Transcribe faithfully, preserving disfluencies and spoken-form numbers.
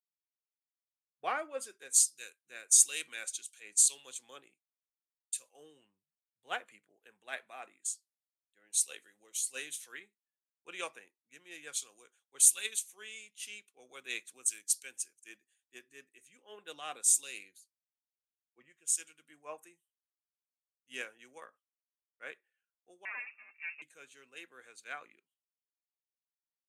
Why was it that s- that that slave masters paid so much money to own black people and black bodies during slavery? Were slaves free? What do y'all think? Give me a yes or no. Were, were slaves free, cheap, or were they was it expensive? Did, did did if you owned a lot of slaves, were you considered to be wealthy? Yeah, you were, right? Well, why? Because your labor has value.